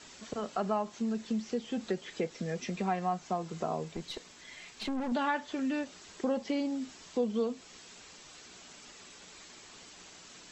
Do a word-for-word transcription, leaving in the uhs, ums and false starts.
adı altında kimse süt de tüketmiyor. Çünkü hayvansal gıda olduğu için. Şimdi burada her türlü protein tozu,